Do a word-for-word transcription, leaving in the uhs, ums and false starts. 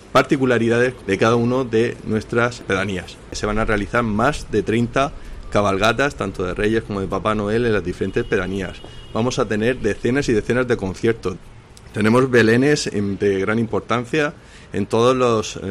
particularidades de cada uno de nuestras pedanías. Se van a realizar más de treinta cabalgatas, tanto de Reyes como de Papá Noel, en las diferentes pedanías. Vamos a tener decenas y decenas de conciertos. Tenemos belenes de gran importancia en todos los